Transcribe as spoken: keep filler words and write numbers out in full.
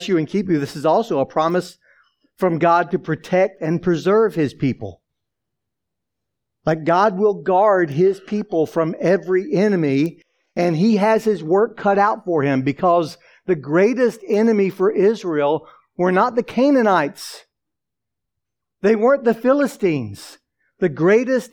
you and keep you. This is also a promise from God to protect and preserve His people. Like God will guard His people from every enemy, and He has His work cut out for Him, because the greatest enemy for Israel were not the Canaanites. They weren't the Philistines. The greatest